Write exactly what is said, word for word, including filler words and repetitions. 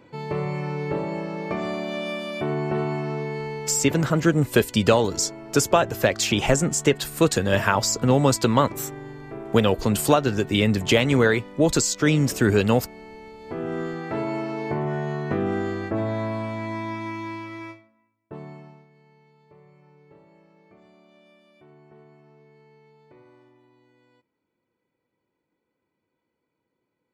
seven hundred fifty dollars, despite the fact she hasn't stepped foot in her house in almost a month. When Auckland flooded at the end of January, water streamed through her north.